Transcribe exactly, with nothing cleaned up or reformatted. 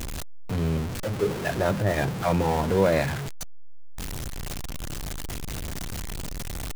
อืมแล้วแต่ตม.ด้วยอ่ะ